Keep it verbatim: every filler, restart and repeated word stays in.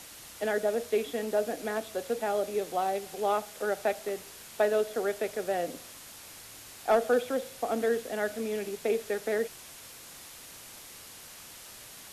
and our devastation doesn't match the totality of lives lost or affected by those horrific events. Our first responders in our community face their fair